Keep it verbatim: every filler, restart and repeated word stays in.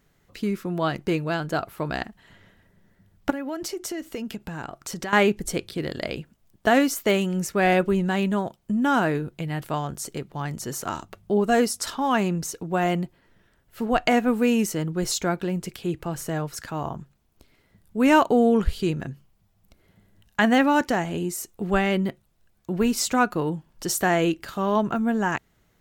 you from being wound up from it. But I wanted to think about today particularly those things where we may not know in advance it winds us up, or those times when, for whatever reason, we're struggling to keep ourselves calm. We are all human. And there are days when we struggle to stay calm and relaxed